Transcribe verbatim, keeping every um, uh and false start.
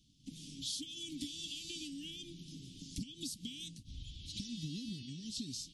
Show and go under the rim. Comes back. It's kind of deliberate. Now watch this.